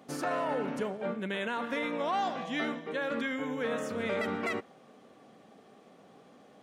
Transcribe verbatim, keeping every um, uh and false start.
So don't mean I think all you gotta do is swing.